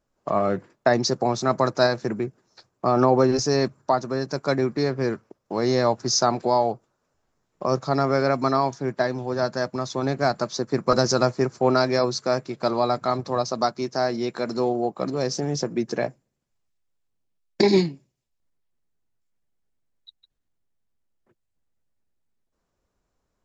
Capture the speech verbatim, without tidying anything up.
Time से पहुंचना पड़ता है फिर भी। अ, नौ बजे से पाँच बजे तक का ड्यूटी है, फिर वही है, ऑफिस शाम को आओ और खाना वगैरह बनाओ, फिर टाइम हो जाता है अपना सोने का। तब से फिर पता चला, फिर फोन आ गया उसका कि कल वाला काम थोड़ा सा बाकी था, ये कर दो वो कर दो, ऐसे में सब बीत रहा है।